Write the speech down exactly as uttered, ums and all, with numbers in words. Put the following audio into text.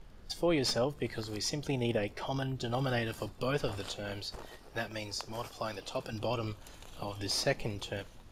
for yourself because we simply need a common denominator for both of the terms. That means multiplying the top and bottom of the second term